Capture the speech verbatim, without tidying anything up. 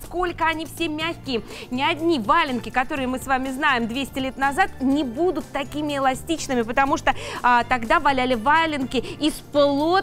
Сколько они все мягкие. Ни одни валенки, которые мы с вами знаем двести лет назад, не будут такими эластичными, потому что а, тогда валяли валенки из плотного